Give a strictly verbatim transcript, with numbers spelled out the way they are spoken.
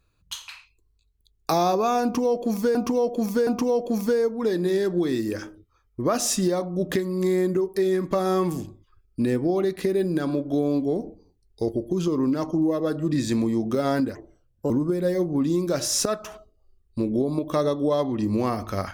Abantu okuva entu okuva entu okuva ebule n'ebweya basiyagguka eŋŋendo empanvu ne boolekera e Namugongo okukuza olunaku lw'abajulizi mu Uganda olubeerayo buli nga ssatu mu gw'omukaaga gwa buli mwaka.